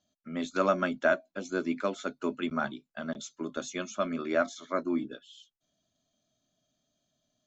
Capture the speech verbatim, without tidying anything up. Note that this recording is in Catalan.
Més de la meitat es dedica al sector primari, en explotacions familiars reduïdes.